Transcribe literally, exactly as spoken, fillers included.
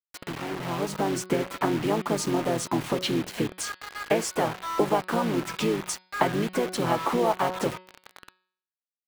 Behind her husband's death and Bianca's mother's unfortunate fate, Esther, overcome with guilt, admitted to her cruel act of